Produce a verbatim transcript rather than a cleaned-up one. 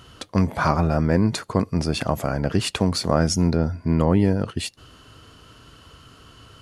und Parlament konnten sich auf eine richtungsweisende neue Richt